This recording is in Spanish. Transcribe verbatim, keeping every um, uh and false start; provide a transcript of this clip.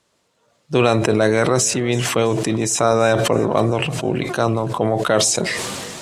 Durante la Guerra Civil fue utilizada por el bando republicano como cárcel.